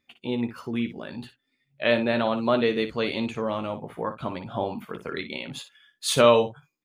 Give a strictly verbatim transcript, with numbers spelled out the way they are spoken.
in Cleveland. And then on Monday, they play in Toronto before coming home for three games. So